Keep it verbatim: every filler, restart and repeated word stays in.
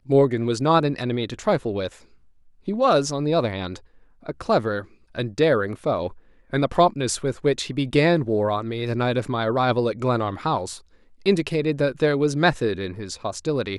Morgan was not an enemy to trifle with. He was, on the other hand, a clever and daring foe, and the promptness with which he began war on me the night of my arrival at Glenarm House indicated that there was method in his hostility.